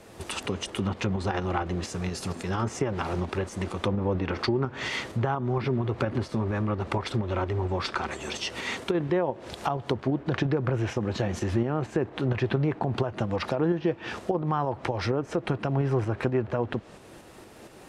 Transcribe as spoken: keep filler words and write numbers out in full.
to će to na čemu zajedno radim i sa ministrom financija, naravno predsjednik o tome vodi računa, da možemo do petnaestog novembra da počnemo da radimo Vožd Karađorđe. To je deo autoput, znači deo brze saobraćajnice, izvinjavam se, znači to nije kompletan Vožd Karađorđe, od Malog Požarevca, to je tamo izlazak kad idete autoput